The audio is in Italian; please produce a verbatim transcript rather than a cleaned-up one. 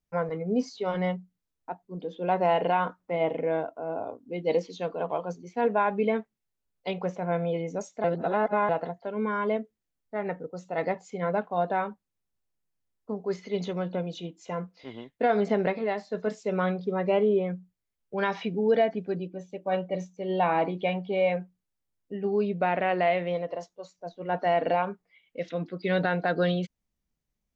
mandano in missione appunto sulla Terra per uh, vedere se c'è ancora qualcosa di salvabile, e in questa famiglia disastrata la, la trattano male, tranne per questa ragazzina Dakota con cui stringe molto amicizia. Mm-hmm. Però mi sembra che adesso forse manchi magari una figura tipo di queste qua interstellari, che anche lui barra lei viene trasposta sulla Terra e fa un pochino da antagonista